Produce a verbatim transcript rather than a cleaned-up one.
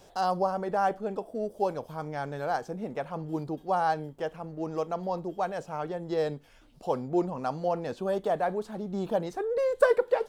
อาว่าไม่ได้เพื่อนก็คู่ควรกับความงามในแล้วแหละฉันเห็นแกทำบุญทุกวันแกทำบุญรดน้ำมนต์ทุกวันเนี่ยเช้าเย็นๆผลบุญของน้ำมนต์เนี่ยช่วยให้แกได้ผู้ชายที่ดีขนาดนี้ฉันดีใจกับแก